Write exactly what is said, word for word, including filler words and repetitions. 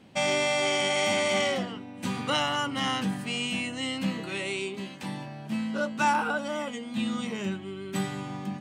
but I'm not feeling great about letting you in.